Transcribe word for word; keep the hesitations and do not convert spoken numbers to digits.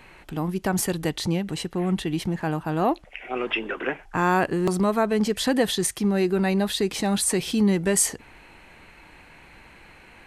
Witam serdecznie, bo się połączyliśmy. Halo, halo. Halo, dzień dobry. A rozmowa będzie przede wszystkim o jego najnowszej książce Chiny bez